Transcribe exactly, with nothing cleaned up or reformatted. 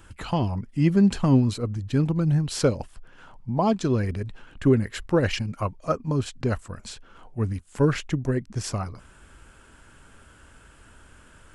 calm, even tones of the gentleman himself, modulated to an expression of utmost deference, were the first to break the silence.